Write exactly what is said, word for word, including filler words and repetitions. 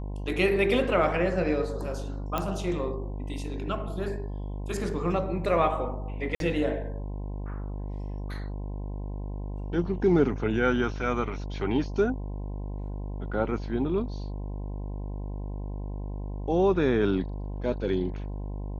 ¿De qué, ¿De qué le trabajarías a Dios? O sea, si vas al cielo y te dice de que no, pues tienes, tienes que escoger una, un trabajo, ¿de qué sería? Yo creo que me refería ya sea de recepcionista, acá recibiéndolos, o del catering.